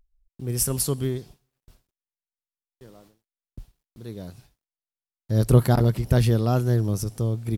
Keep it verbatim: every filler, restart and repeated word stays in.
Ministramos sobre... Obrigado. É, trocar água aqui que tá gelado, né, irmãos? Eu tô gripado.